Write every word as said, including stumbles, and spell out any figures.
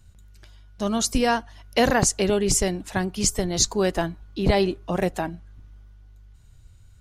Donostia erraz erori zen frankisten eskuetan irail horretan.